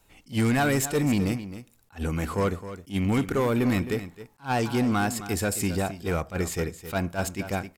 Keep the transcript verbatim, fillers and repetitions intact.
Y una vez termine, a lo mejor y muy probablemente a alguien más esa silla le va a parecer fantástica